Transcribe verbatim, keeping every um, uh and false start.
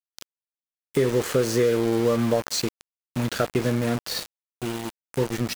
Eu vou fazer o unboxing muito rapidamente e vou-vos mostrar.